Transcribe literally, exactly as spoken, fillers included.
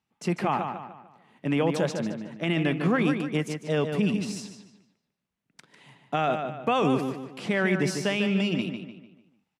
Tikkah in the Old Testament. And in the Greek, it's elpis. Uh, both carry the same meaning.